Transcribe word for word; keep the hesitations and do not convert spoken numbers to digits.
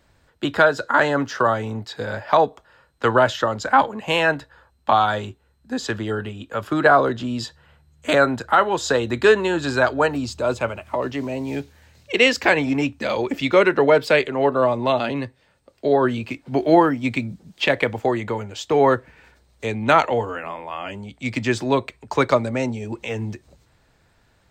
because I am trying to help the restaurants out in hand by the severity of food allergies. And I will say the good news is that Wendy's does have an allergy menu. It is kind of unique though. If you go to their website and order online, or you could, or you could check it before you go in the store and not order it online, you, you could just look, click on the menu, and